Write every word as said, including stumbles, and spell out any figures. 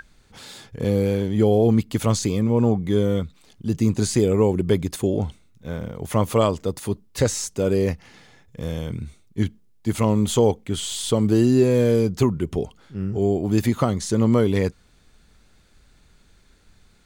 Eh, jag och Micke Franzén var nog eh, lite intresserade av det bägge två. Eh, och framförallt att få testa det eh, utifrån saker som vi eh, trodde på. Mm. Och, och vi fick chansen och möjlighet.